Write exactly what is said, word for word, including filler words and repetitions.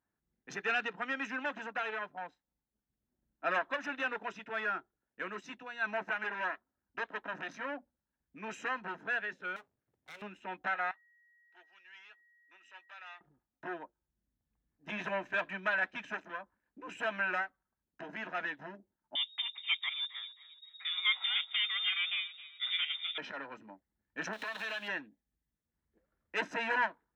Et c'était l'un des premiers musulmans qui sont arrivés en France. Alors, comme je le dis à nos concitoyens et à nos citoyens montfermeillois d'autres confessions, nous sommes vos frères et sœurs. Nous ne sommes pas là pour vous nuire. Nous ne sommes pas là pour, disons, faire du mal à qui que ce soit. Nous sommes là pour vivre avec vous. Très chaleureusement. Et je vous tendrai la mienne. Essayons